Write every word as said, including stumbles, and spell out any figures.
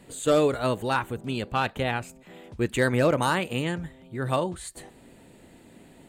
episode of Laugh With Me, a podcast with Jeremy Odom. I am your host.